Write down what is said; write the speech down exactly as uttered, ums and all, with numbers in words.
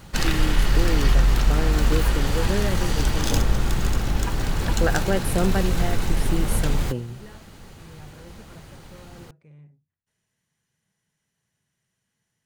These things, like buying this and where did that even come from? I feel, I feel like somebody had to see something.